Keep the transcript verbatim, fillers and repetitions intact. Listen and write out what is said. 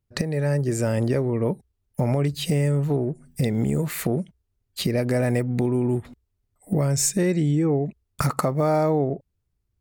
ate ne langi za njawulo omuli kyenvu, emmyufu, kiragala ne bbululu. Wansi eriyo akabaawo